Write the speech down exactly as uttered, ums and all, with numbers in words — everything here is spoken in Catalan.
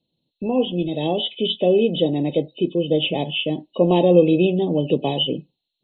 Molts minerals cristal·litzen en aquest tipus de xarxa, com ara l'olivina o el topazi.